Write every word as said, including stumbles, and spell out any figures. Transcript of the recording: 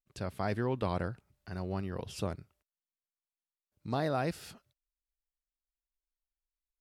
to a five-year-old daughter and a one-year-old son. My life